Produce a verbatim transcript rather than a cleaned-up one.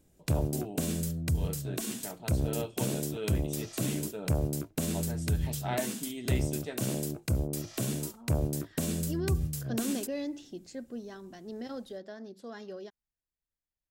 跑步，或者是骑脚踏车，或者是一些自由的，好像是 H I I T 类似这样子。因为可能每个人体质不一样吧，你没有觉得你做完有氧